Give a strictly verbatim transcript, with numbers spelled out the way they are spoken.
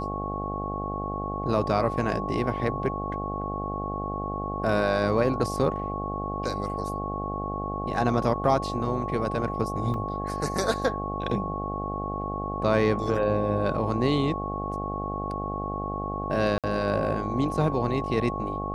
لو تعرفي انا قد ايه بحبك. آه وائل جسار. تامر حسني. يعني انا ما توقعتش ان هو ممكن يبقى تامر حسني. طيب دورك. آه اغنية. آه مين صاحب اغنية يا ريتني؟